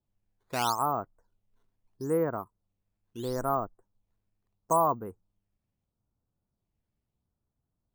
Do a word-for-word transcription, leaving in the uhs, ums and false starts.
ساعات، ليرة، ليرات، طابة.